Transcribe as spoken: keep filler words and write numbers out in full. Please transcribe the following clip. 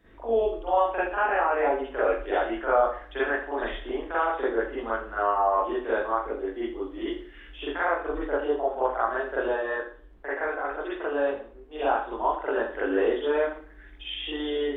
cu nuanțarea realității, adică ce ne spune știința, ce găsim în viețile noastre de zi cu zi și care ar trebui să fie comportamentele pe care ar trebui să le, le asumăm, să le înțelegem și